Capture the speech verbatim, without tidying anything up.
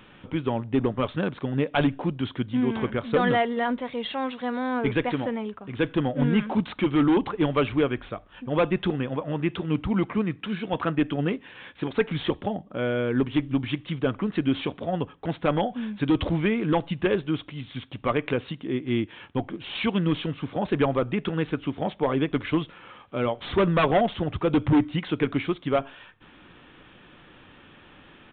plus dans le développement personnel, parce qu'on est à l'écoute de ce que dit mmh, l'autre personne. Dans la, l'inter-échange vraiment euh, Exactement. personnel. Quoi. Exactement. On mmh. écoute ce que veut l'autre et on va jouer avec ça. Et on va détourner. On, va, on détourne tout. Le clown est toujours en train de détourner. C'est pour ça qu'il surprend. Euh, l'objectif, l'objectif d'un clown, c'est de surprendre constamment. Mmh. C'est de trouver l'antithèse de ce qui, de ce qui paraît classique. Et, et donc, sur une notion de souffrance, eh bien, on va détourner cette souffrance pour arriver à quelque chose, alors, soit de marrant, soit en tout cas de poétique, soit quelque chose qui va...